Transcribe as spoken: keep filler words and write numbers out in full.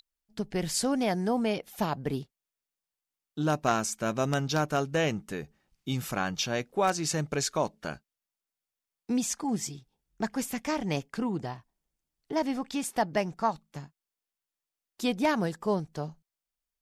Otto persone a nome Fabbri. La pasta va mangiata al dente. In Francia è quasi sempre scotta. Mi scusi, ma questa carne è cruda. L'avevo chiesta ben cotta. Chiediamo il conto?